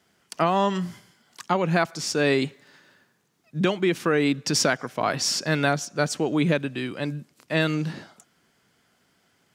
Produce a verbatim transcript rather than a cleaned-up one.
Um, I would have to say, don't be afraid to sacrifice, and that's that's what we had to do. And and